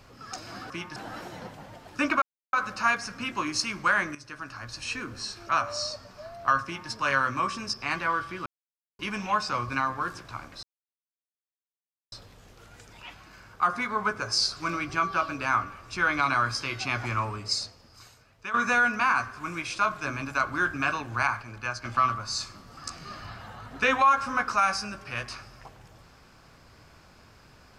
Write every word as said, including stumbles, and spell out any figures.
Think about the types of people you see wearing these different types of shoes. Us. Our feet display our emotions and our feelings, even more so than our words at times. Our feet were with us when we jumped up and down, cheering on our state champion Oles. They were there in math when we shoved them into that weird metal rack in the desk in front of us. They walked from a class in the pit,